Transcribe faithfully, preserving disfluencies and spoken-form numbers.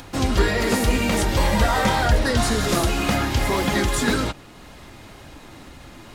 Nothing too hard for you to